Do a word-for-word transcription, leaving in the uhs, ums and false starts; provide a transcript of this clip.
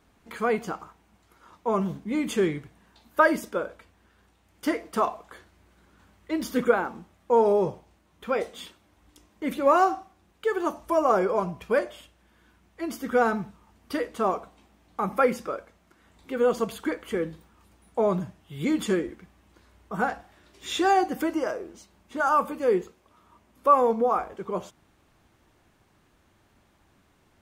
creator on YouTube, Facebook, TikTok, Instagram or Twitch? If you are, give us a follow on Twitch, Instagram, TikTok and Facebook. Give us a subscription on YouTube. Alright? Share the videos. Share our videos far and wide across